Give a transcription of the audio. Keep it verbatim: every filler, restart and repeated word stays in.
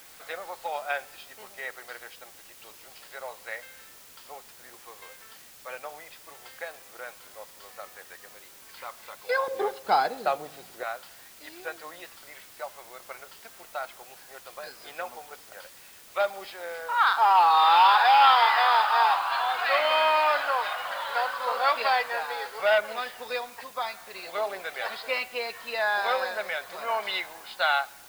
O tema, vou só, antes, e porque é a primeira vez que estamos aqui todos juntos, dizer ao Zé, vou-te pedir o favor, para não ires provocando durante o nosso lançar do Zé Camarinho, que sabe que está com... Eu a provocar? Está muito sossegado, e portanto eu ia-te pedir um especial favor para te portares como um senhor também e não como uma senhora. Vamos... Uh... Ah! Ah! Ah! Ah! Não, não! Não te correu bem, amigo. Vamos... Não lhe correu muito bem, querido. Correu lindamente. Mas quem é que é aqui a... Correu lindamente. O meu amigo está